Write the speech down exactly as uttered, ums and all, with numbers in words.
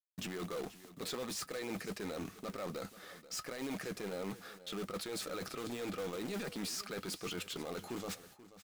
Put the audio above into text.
H B O Go. No trzeba być skrajnym kretynem, naprawdę. Skrajnym kretynem, żeby pracując w elektrowni jądrowej, nie w jakimś sklepie spożywczym, ale kurwa w